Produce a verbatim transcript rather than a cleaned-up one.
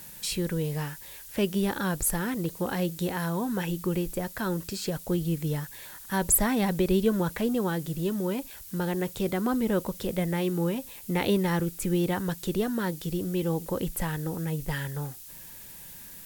Ciurwega. Bengi ya Absa nĩkuo aingĩ ao mahingũrĩte akaunti cia kũigithia. Absa yambĩrĩirio mwaka-inĩ wa ngiri ĩmwe magana kenda ma mĩrongo kenda na ĩmwe na ĩna aruti wĩra makĩria ma ngiri mĩrongo ĩtano na ithano.